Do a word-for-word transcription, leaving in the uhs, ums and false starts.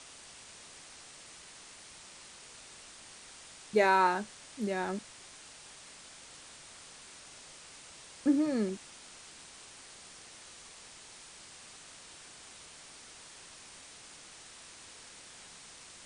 Yeah, yeah. Mhm.